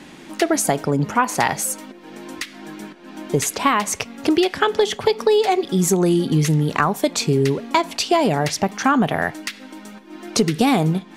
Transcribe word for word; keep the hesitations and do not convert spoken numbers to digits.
the recycling process. This task can be accomplished quickly and easily using the Alpha two F T I R spectrometer. To begin,